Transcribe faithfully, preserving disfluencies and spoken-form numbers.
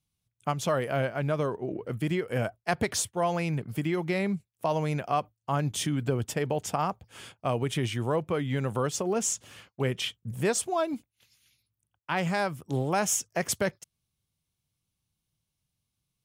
I'm sorry, uh, another video, uh, epic sprawling video game following up onto the tabletop, uh, which is Europa Universalis, which this one, I have less expect.